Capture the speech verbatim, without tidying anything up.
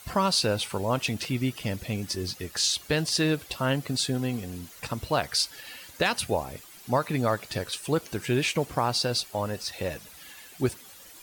process for launching T V campaigns is expensive, time-consuming, and complex. That's why marketing architects flip the traditional process on its head. With